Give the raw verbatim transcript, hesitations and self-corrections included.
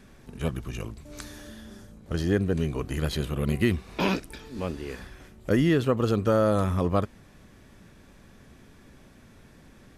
Jordi Pujol. President, benvingut i gràcies per venir aquí. Bon dia. Ahir es va presentar al bar